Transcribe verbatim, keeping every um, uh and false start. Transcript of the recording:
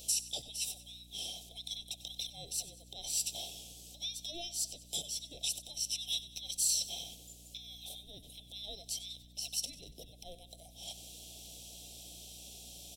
It's always funny when it came to picking out some of the best. And these guys are pretty much the best you can get. If I won't have my own team, substituted with the bone up there.